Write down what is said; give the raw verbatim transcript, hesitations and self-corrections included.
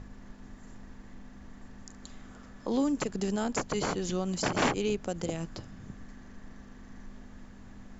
лунтик двенадцатый сезон все серии подряд